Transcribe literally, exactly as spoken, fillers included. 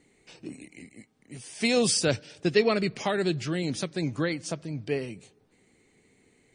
It feels uh, that they want to be part of a dream, something great, something big.